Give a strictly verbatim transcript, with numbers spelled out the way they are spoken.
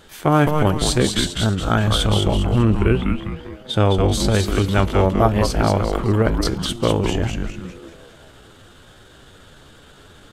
five point six and I S O one hundred. So we'll say, for example, that is our correct exposure.